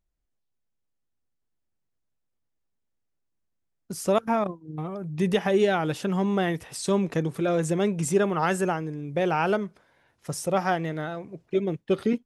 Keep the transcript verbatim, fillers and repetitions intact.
الصراحة دي دي حقيقة، علشان هم يعني تحسهم كانوا في الأول زمان جزيرة منعزلة عن باقي العالم. فالصراحة يعني أنا أوكي منطقي.